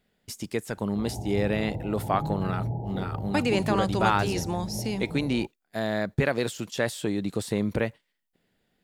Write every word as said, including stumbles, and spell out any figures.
Dimestichezza con un mestiere lo fa con una una Poi una diventa un cultura di base automatismo, sì. e quindi, ehm, per aver successo io dico sempre